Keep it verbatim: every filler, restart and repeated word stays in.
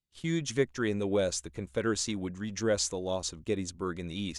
Huge victory in the West. The Confederacy would redress the loss of Gettysburg in the East.